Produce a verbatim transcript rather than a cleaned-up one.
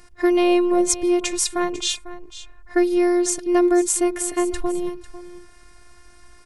Her name was Beatrice French. Her years numbered six and twenty.